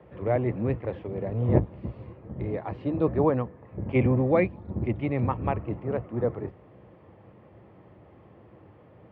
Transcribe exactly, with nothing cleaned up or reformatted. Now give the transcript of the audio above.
naturales, nuestra soberanía, eh, haciendo que, bueno, que el Uruguay, que tiene más mar que tierra, estuviera presente.